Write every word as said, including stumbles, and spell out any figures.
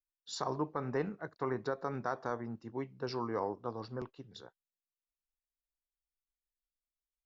Saldo pendent actualitzat en data vint-i-vuit de juliol de dos mil quinze.